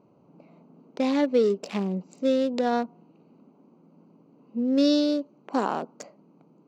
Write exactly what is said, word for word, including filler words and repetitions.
There we can see the Mee Park.